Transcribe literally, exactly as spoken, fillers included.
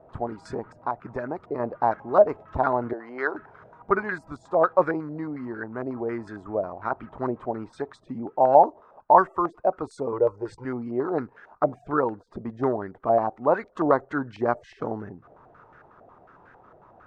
twenty-six academic and athletic calendar year, but it is the start of a new year in many ways as well. Happy twenty twenty-six to you all. Our first episode of this new year, and I'm thrilled to be joined by Athletic Director Jeff Shulman.